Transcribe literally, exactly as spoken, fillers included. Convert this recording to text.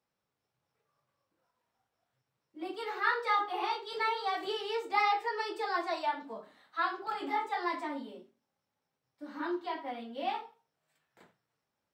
लेकिन हम चाहते हैं कि नहीं, अभी इस डायरेक्शन में ही चलना चाहिए, हमको हमको इधर चलना चाहिए। तो हम क्या करेंगे,